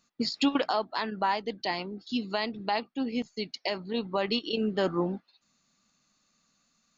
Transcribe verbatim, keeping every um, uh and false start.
He stood up and by the time he went back to his seat everybody in the room